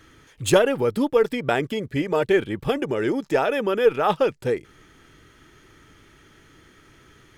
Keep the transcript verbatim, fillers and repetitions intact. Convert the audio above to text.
જ્યારે વધુ પડતી બેંકિંગ ફી માટે રિફંડ મળ્યું ત્યારે મને રાહત થઈ.